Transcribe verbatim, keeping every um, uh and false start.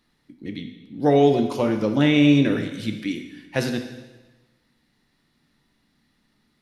maybe roll and clutter the lane, or he'd be hesitant